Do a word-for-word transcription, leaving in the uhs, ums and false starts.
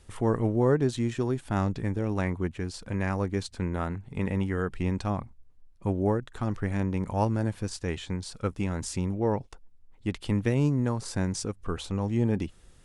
for a word is usually found in their languages analogous to none in any European tongue, a word comprehending all manifestations of the unseen world, yet conveying no sense of personal unity.